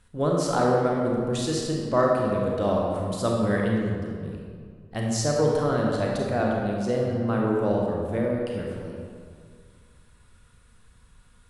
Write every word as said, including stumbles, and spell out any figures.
Once I remember the persistent barking of a dog from somewhere inland of me, and several times I took out and examined my revolver very carefully.